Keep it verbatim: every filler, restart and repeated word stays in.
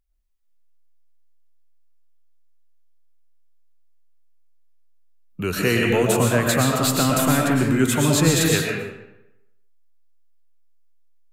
De gele boot van Rijkswaterstaat vaart in de buurt van een zeeschip.